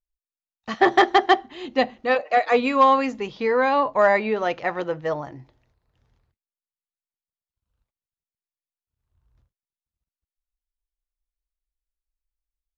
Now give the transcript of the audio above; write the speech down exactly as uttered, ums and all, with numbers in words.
No, no, are are you always the hero or are you like ever the villain?